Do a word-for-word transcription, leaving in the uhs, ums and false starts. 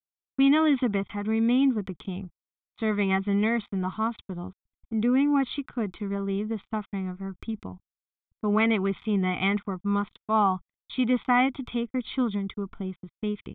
Queen Elizabeth had remained with the king, serving as a nurse in the hospitals and doing what she could to relieve the suffering of her people. But when it was seen that Antwerp must fall, she decided to take her children to a place of safety.